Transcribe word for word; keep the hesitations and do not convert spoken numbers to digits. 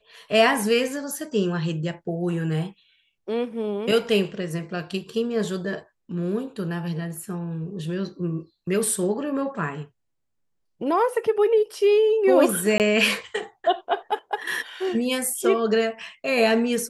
É, às vezes você tem uma rede de apoio, né? Uhum. Eu tenho, por exemplo, aqui, quem me ajuda muito, na verdade, são os meus, o meu sogro e o meu pai. Nossa, que bonitinho! Pois é, minha Que... sogra, é, a minha